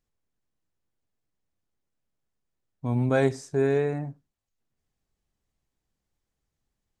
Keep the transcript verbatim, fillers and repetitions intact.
मुंबई से